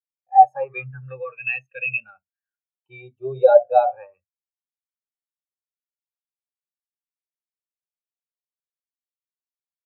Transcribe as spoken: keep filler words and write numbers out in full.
ऐसा इवेंट हम लोग ऑर्गेनाइज करेंगे ना कि जो यादगार रहे।